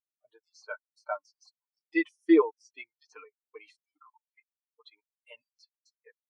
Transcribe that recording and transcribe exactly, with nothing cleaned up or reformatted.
under these circumstances, did feel the sting bitterly when he spoke of putting an end to him.